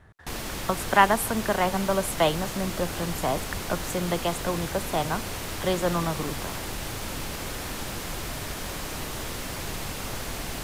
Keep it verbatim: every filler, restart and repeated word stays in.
Els frares s'encarreguen de les feines mentre Francesc, absent d'aquesta única escena, resa en una gruta.